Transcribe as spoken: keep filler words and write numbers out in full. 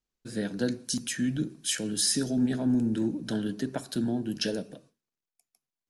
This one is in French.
Vers d'altitude sur le Cerro Miramundo dans le département de Jalapa.